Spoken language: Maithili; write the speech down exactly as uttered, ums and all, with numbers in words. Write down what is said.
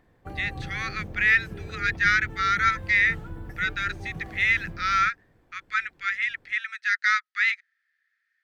जे छह अप्रैल दू हजार बारह के प्रदर्शित भेल आ अपन पहिल फिल्म जकाँ पैघ